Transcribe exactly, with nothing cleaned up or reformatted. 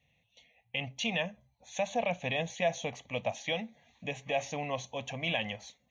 En China se hace referencia a su explotación desde hace unos ocho mil años.